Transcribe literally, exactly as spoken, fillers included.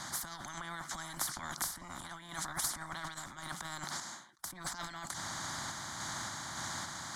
felt when we were playing sports in, you know, university or whatever that might have been, to have an opportunity